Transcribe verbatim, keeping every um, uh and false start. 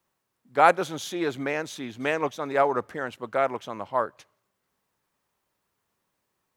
God doesn't see as man sees. Man looks on the outward appearance, but God looks on the heart.